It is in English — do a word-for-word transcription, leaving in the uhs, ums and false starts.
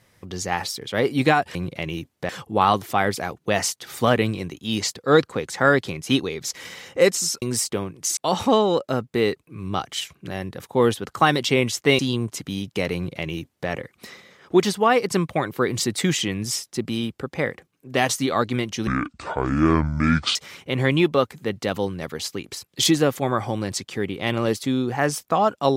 disasters, right? You got any wildfires out west, flooding in the east, earthquakes, hurricanes, heat waves. It's things don't all a bit much. And of course, with climate change, things seem to be getting any better. Which is why it's important for institutions to be prepared. That's the argument Julie makes in her new book, The Devil Never Sleeps. She's a former Homeland Security analyst who has thought a